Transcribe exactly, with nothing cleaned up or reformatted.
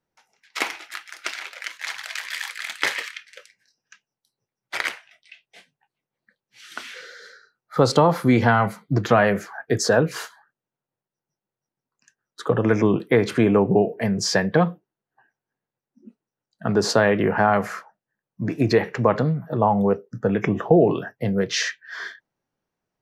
First off, we have the drive itself. It's got a little H P logo in center. On this side, you have the eject button along with the little hole in which